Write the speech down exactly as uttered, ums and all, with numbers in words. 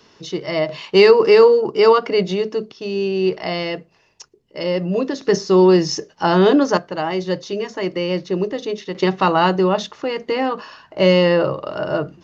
É, eu, eu, eu acredito que é, é, muitas pessoas, há anos atrás, já tinha essa ideia, tinha muita gente que já tinha falado, eu acho que foi até é,